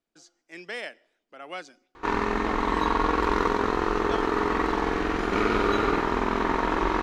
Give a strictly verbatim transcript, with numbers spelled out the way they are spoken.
was in bed, but I wasn't.